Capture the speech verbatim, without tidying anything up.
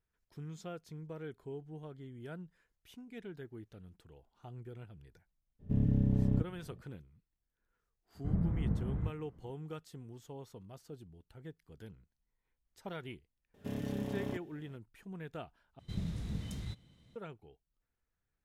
군사 징발을 거부하기 위한 핑계를 대고 있다는 투로 항변을 합니다. 그러면서 그는 후금이 정말로 범같이 무서워서 맞서지 못하겠거든 차라리 황제에게 올리는 표문에다 라고